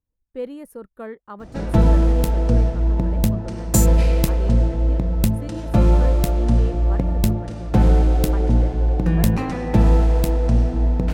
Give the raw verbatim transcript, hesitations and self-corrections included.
பெரிய சொற்கள் அவற்றின் பக்கங்களை கொண்டுள்ளன. அதே நேரத்தில் சிறிய சொற்கள் இங்கே வரையறுக்கப்படுகின்றன அல்லது